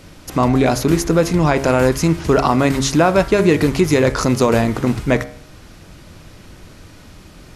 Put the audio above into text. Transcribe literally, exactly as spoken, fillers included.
Մամուլի ասուլիս տվեցին ու հայտարարեցին, որ ամեն ինչ լավ է եւ երկնքից երեք խնձոր է ընկնում։ Մեկ